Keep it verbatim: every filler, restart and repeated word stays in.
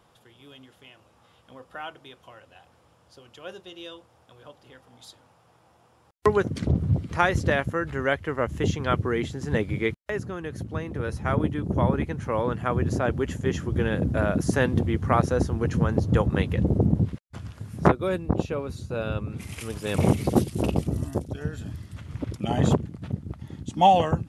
for you and your family, and we're proud to be a part of that. So enjoy the video, and we hope to hear from you soon. We're with Ty Stafford, Director of our Fishing Operations in Egegik. Ty is going to explain to us how we do quality control and how we decide which fish we're going to uh, send to be processed and which ones don't make it. So go ahead and show us um, some examples. There's a nice, smaller